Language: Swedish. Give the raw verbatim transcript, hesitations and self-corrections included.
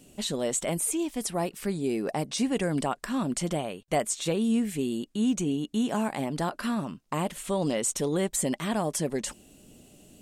specialist and see if it's right for you at juvederm dot com today. That's J U V E D E R M dot com. Add fullness to lips and adults over twenty.